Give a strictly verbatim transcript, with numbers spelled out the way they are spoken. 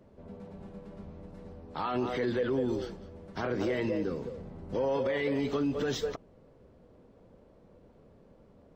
Ángel de luz, ardiendo, oh ven y con tu espada